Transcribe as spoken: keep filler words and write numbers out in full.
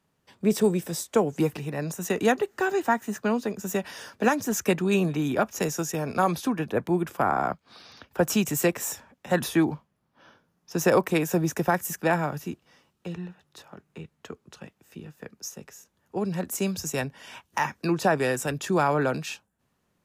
vi to, vi forstår virkelig hinanden. Så siger jeg, ja, det gør vi faktisk med nogle ting. Så siger jeg, hvor lang tid skal du egentlig optage? Så siger han, nå, om studiet er booket fra, fra ti til seks, halv syv. Så siger jeg, okay, så vi skal faktisk være her og sige, elleve, tolv, et, to, tre, fire, fem, seks, otte og en halv time. Så siger han, ja, nu tager vi altså en two-hour lunch.